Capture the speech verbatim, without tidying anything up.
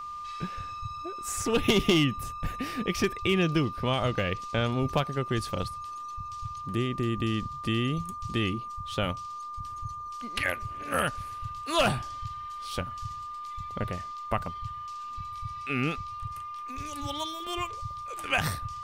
Sweet. Ik zit in het doek, maar oké. Okay. Um, hoe pak ik ook weer iets vast? Die, die, die, die, die. Zo. Zo. Oké, okay, pak hem. Weg.